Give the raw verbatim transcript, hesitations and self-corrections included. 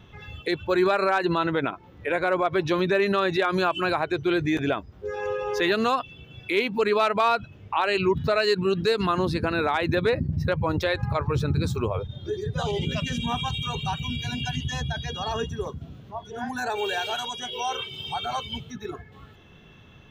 এই পরিবার রাজ মানবে না, এটা কারো বাপের জমিদারি নয় যে আমি আপনাকে হাতে তুলে দিয়ে দিলাম। সেই জন্য এই পরিবারবাদ আর এই লুটতারাজের বিরুদ্ধে মানুষ এখানে রায় দেবে, সেটা পঞ্চায়েত কর্পোরেশন থেকে শুরু হবে। মহাপাত্র কার্টুন কেলেঙ্কারিতে তাকে ধরা হয়েছিল তৃণমূলের আমলে, এগারো বছর পর আদালত মুক্তি দিল।